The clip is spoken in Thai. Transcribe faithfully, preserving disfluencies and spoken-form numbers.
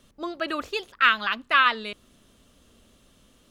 มึงไปดูที่อ่างล้างจานเลย